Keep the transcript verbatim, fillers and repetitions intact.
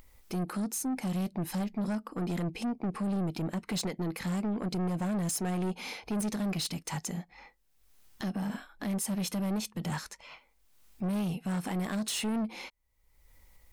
Den kurzen, karierten Faltenrock und ihren pinken Pulli mit dem abgeschnittenen Kragen und dem Nirvana-Smiley, den sie dran gesteckt hatte. Aber eins habe ich dabei nicht bedacht. May war auf eine Art schön,